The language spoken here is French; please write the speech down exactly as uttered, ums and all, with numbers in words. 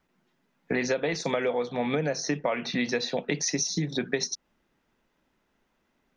Les abeilles sont malheureusement menacées par l'utilisation excessive de pesticides.